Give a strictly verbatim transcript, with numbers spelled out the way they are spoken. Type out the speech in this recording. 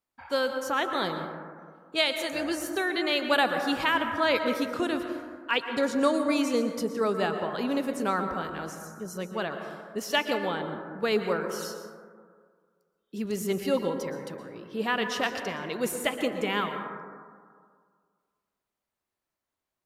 The sideline. Yeah, it's, it was third and eight, whatever. He had a play. Like, he could have... I, there's no reason to throw that ball, even if it's an arm punt. I was just like, whatever. The second one, way worse. He was in field goal territory. He had a check down. It was second down.